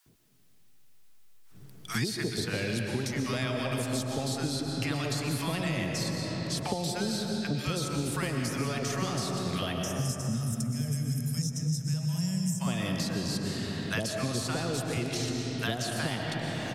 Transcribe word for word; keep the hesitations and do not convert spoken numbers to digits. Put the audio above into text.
This episode is brought to you by our wonderful sponsors, Galaxy Finance. Sponsors and personal friends that I trust. Like finances. That's not a sales pitch, that's fact.